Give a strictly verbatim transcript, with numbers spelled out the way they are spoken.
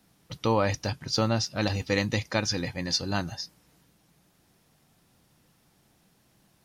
Deportó a estas personas a las diferentes cárceles venezolanas.